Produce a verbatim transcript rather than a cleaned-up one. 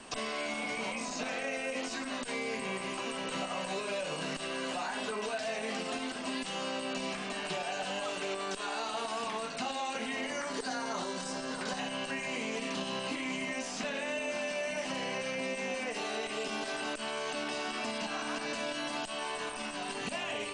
Say to me, I will find a way. Gather round, oh here comes, let me hear you say. Hey!